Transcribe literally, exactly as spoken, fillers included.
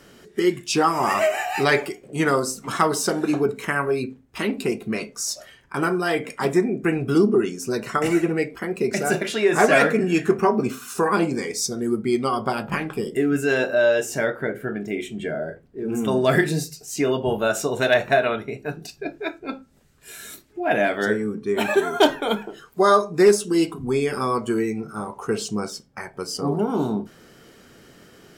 big jar, like, you know, how somebody would carry pancake mix. And I'm like, I didn't bring blueberries. Like, how are we going to make pancakes? It's I, actually a I sour... reckon you could probably fry this and it would be not a bad pancake. It was a, a sauerkraut fermentation jar. It was mm. the largest sealable vessel that I had on hand. Whatever. Do, do, do. Well, this week we are doing our Christmas episode. Mm-hmm.